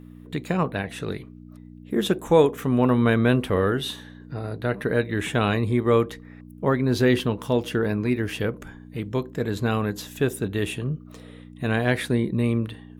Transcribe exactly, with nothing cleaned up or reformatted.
stick out, actually. Here's a quote from one of my mentors, uh, Doctor Edgar Schein. He wrote Organizational Culture and Leadership, a book that is now in its fifth edition, and I actually named